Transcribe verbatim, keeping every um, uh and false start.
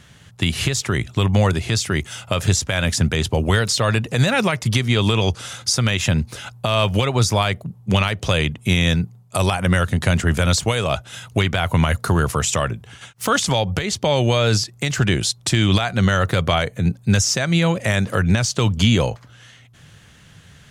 the history, a little more of the history of Hispanics in baseball, where it started. And then I'd like to give you a little summation of what it was like when I played in a Latin American country, Venezuela, way back when my career first started. First of all, baseball was introduced to Latin America by Necemio and Ernesto Gil.